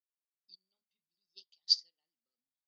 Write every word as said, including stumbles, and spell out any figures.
Ils n'ont publié qu'un seul album.